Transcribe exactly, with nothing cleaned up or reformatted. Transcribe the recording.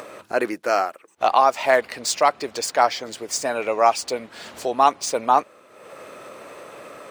a evitar. I've had constructive discussions with Senator Ruston for months and months.